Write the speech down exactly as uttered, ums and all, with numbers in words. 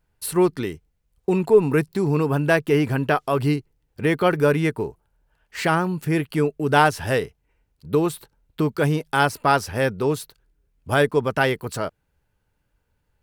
स्रोतले उनको मृत्यु हुनुभन्दा केही घन्टा अघि रेकर्ड गरिएको 'शाम फिर क्यूँ उदास है, दोस्त तू कहीँ आस पास है दोस्त' भएको बताएको छ।